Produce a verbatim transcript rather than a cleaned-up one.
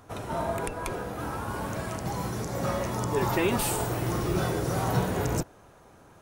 Get a change.